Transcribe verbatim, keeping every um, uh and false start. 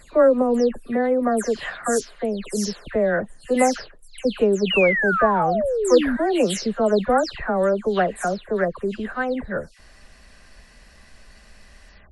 For a moment, Mary Margaret's heart sank in despair. The next, it gave a joyful bound, for turning, she saw the dark tower of the lighthouse directly behind her.